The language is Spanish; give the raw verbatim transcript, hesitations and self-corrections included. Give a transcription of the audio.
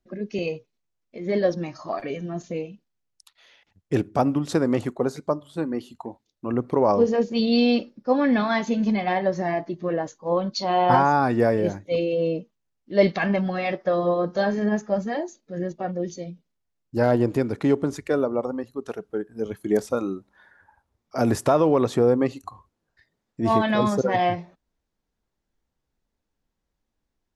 Creo que es de los mejores, no sé. El pan dulce de México. ¿Cuál es el pan dulce de México? No lo he Pues probado. así, ¿cómo no? Así en general, o sea, tipo las conchas, Ah, ya, ya. este, lo- el pan de muerto, todas esas cosas, pues es pan dulce. Ya, ya entiendo. Es que yo pensé que al hablar de México te, refer- te referías al, al estado o a la Ciudad de México. Y dije, No, ¿cuál no, o será? sea,